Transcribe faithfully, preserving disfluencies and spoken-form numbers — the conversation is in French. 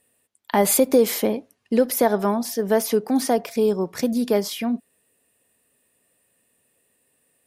À cet effet, l'Observance va se consacrer aux prédications